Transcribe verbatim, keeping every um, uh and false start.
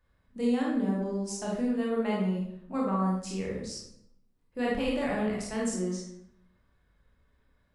The young nobles, of whom there were many, were volunteers, who had paid their own expenses.